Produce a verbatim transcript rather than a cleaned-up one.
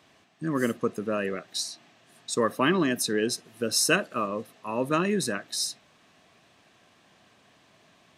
and we're going to put the value x. So our final answer is the set of all values x